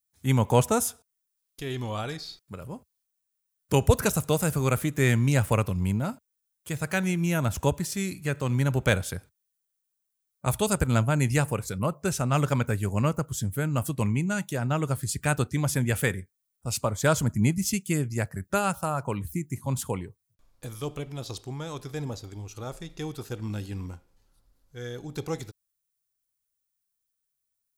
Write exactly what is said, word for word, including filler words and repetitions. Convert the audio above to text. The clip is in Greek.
Είμαι ο Κώστας. Και είμαι ο Άρης. Μπράβο. Το podcast αυτό θα ηχογραφείται μία φορά τον μήνα και θα κάνει μία ανασκόπηση για τον μήνα που πέρασε. Αυτό θα περιλαμβάνει διάφορες ενότητες ανάλογα με τα γεγονότα που συμβαίνουν αυτόν τον μήνα και ανάλογα φυσικά το τι μας ενδιαφέρει. Θα σας παρουσιάσουμε την είδηση και διακριτά θα ακολουθεί τυχόν σχόλιο. Εδώ πρέπει να σας πούμε ότι δεν είμαστε δημοσιογράφοι και ούτε θέλουμε να γίνουμε. Ε, ούτε πρόκειται